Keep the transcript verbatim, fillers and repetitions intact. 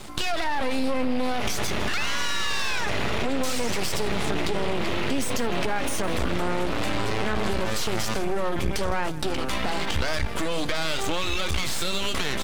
Get out of here next. We weren't interested in forgetting. He still got something, man. And I'm gonna chase the world until I get it back. Back row guys, one lucky son of a bitch.